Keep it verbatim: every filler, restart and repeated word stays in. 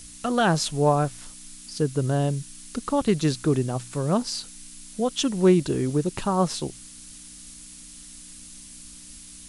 "Alas, wife," said the man, "the cottage is good enough for us. What should we do with a castle?"